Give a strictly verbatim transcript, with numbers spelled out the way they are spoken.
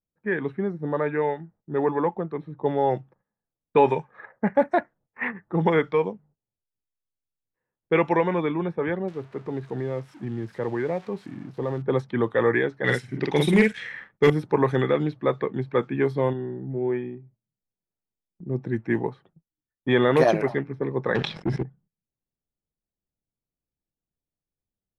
Que los fines de semana yo me vuelvo loco, entonces como todo, como de todo. Pero por lo menos de lunes a viernes respeto mis comidas y mis carbohidratos y solamente las kilocalorías que necesito consumir. Entonces, por lo general, mis platos, mis platillos son muy nutritivos. Y en la noche, pues Claro. siempre es algo tranqui, sí, sí.